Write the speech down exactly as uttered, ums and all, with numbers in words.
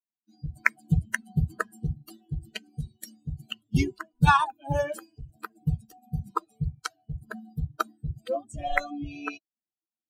You got hurt. Don't tell me.